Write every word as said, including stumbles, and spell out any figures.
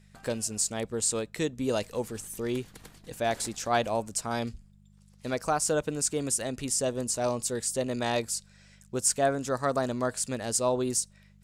guns and snipers, so it could be like over three if I actually tried all the time. And my class setup in this game is the M P seven, silencer, extended mags, with scavenger, hardline, and marksman as always.